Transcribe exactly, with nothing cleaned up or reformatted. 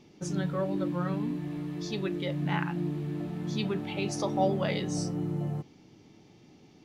As a girl in the room, he would get mad. He would pace the hallways